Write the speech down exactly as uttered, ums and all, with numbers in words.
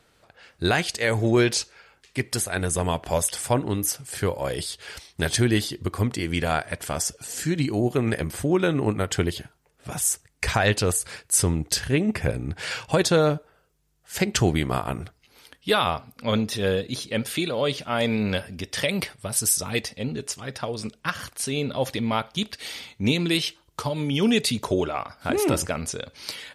Leicht erholt gibt es eine Sommerpost von uns für euch. Natürlich bekommt ihr wieder etwas für die Ohren empfohlen und natürlich was Kaltes zum Trinken. Heute fängt Tobi mal an. Ja, und äh, ich empfehle euch ein Getränk, was es seit Ende zweitausendachtzehn auf dem Markt gibt, nämlich Community Cola heißt hm. das Ganze.